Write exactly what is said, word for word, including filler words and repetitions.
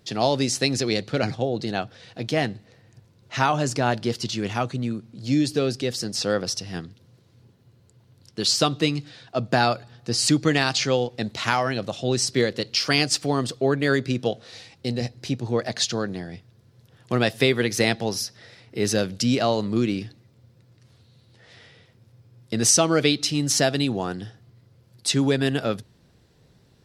and all these things that we had put on hold, you know, again, how has God gifted you and how can you use those gifts in service to him? There's something about the supernatural empowering of the Holy Spirit that transforms ordinary people into people who are extraordinary. One of my favorite examples is of D L Moody. In the summer of eighteen seventy-one, two women of